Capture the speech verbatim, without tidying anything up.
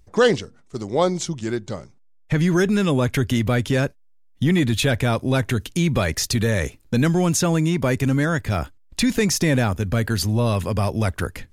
Grainger, for the ones who get it done. Have you ridden an electric e-bike yet? You need to check out Lectric E-Bikes today, the number one selling e-bike in America. Two things stand out that bikers love about Lectric.